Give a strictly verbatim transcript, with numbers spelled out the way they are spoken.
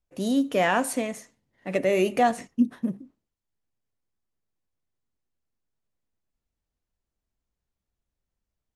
ti, ¿qué haces? ¿A qué te dedicas?